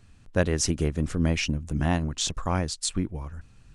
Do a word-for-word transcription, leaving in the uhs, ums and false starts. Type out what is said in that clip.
That is, he gave information of the man which surprised Sweetwater.